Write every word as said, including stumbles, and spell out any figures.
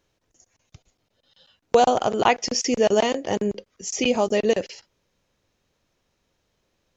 Well, I'd like to see their land and see how they live.